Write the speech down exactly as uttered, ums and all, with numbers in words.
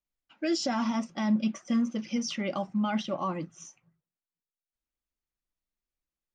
Russia has an extensive history of martial arts.